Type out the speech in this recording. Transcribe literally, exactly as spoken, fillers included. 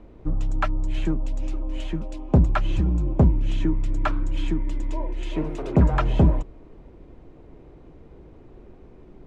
Shoot, shoot, shoot, shoot, shoot, shoot, shoot.